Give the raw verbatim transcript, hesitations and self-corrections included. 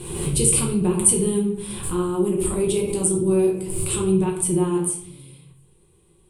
just coming back to them. Uh, when a project doesn't work, coming back to that.